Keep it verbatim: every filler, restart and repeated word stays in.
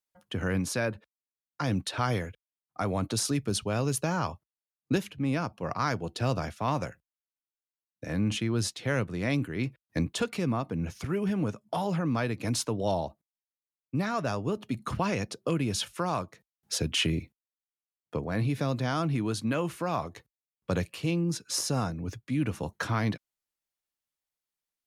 to her and said, I am tired. I want to sleep as well as thou. Lift me up, or I will tell thy father. Then she was terribly angry, and took him up and threw him with all her might against the wall. Now thou wilt be quiet, odious frog, said she. But when he fell down, he was no frog, but a king's son with beautiful, kind eyes.